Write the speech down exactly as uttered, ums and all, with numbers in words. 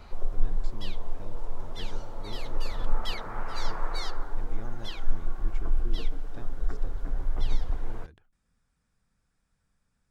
The maximum of health and vigor may be attained and beyond that point richer food doubtless does more harm than good.